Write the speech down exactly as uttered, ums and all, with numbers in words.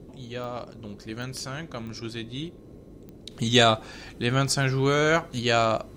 il y a donc les vingt-cinq, comme je vous ai dit. Il y a les vingt-cinq joueurs, il y a